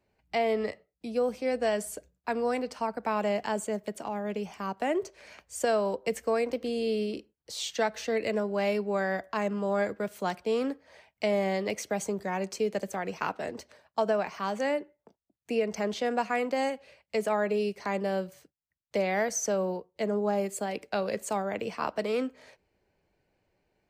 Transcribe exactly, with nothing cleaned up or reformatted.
And you'll hear this, I'm going to talk about it as if it's already happened. So it's going to be structured in a way where I'm more reflecting and expressing gratitude that it's already happened. Although it hasn't, the intention behind it is already kind of there. So in a way, it's like, oh, it's already happening.